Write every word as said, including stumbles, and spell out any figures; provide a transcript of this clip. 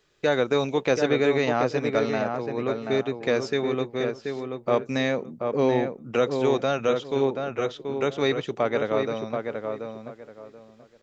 क्या करते हैं, उनको कैसे क्या भी करते हैं, करके उनको यहाँ से कैसे भी करके निकलना है, यहाँ तो से वो लोग निकलना है, फिर तो वो लोग कैसे वो फिर लोग फिर कैसे वो लोग फिर अपने अपने ड्रग्स जो होता है, ड्रग्स ड्रग्स को जो होता है, ड्रग्स ड्रग्स को ड्रग्स वहीं पे ड्रग्स छुपा के ड्रग्स रखा वहीं होता पे है छुपा के रखा उन्होंने। होता है उन्होंने।